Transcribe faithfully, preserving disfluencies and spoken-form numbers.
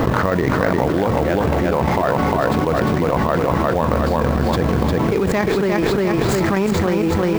cardiogram, a look at the beat of heart, heart, look at the beat of heart, performance. It was actually, actually, strangely,